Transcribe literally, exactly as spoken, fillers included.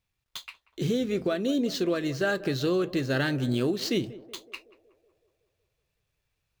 Hivi kwa nini suruali zake zote za rangi nyeusi?